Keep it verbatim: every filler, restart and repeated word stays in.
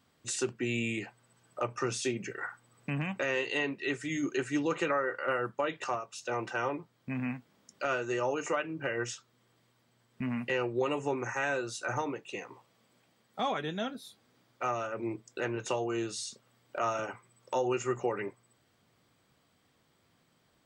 needs to be a procedure. Mm-hmm. And, and if you if you look at our, our bike cops downtown, mm-hmm. uh, they always ride in pairs, mm-hmm. and one of them has a helmet cam. Oh, I didn't notice. Um, and it's always uh, always recording.